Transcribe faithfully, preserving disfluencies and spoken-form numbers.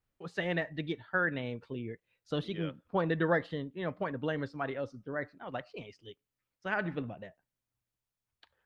was saying that to get her name cleared, so she yeah. can point in the direction, you know, point the blame in somebody else's direction. I was like, she ain't slick. So how do you feel about that?